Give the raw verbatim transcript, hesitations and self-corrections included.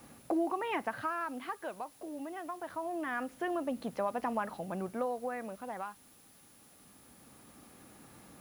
กูก็ไม่อยากจะข้ามถ้าเกิดว่ากูไม่ได้ต้องไปเข้าห้องน้ำซึ่งมันเป็นกิจวัตรประจำวันของมนุษย์โลกเว้ยมึงเข้าใจปะ